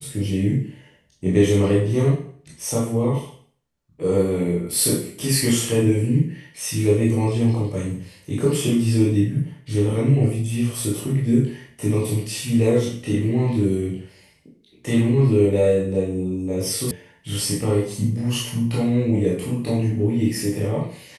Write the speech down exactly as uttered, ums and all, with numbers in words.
ce que j'ai eu, et ben j'aimerais bien savoir euh, ce, qu'est-ce que je serais devenu si j'avais grandi en campagne. Et comme je te le disais au début, j'ai vraiment envie de vivre ce truc de t'es dans ton petit village, t'es loin de t'es loin de la, la, la sauce, je sais pas, qui bouge tout le temps, où il y a tout le temps du bruit, et cetera.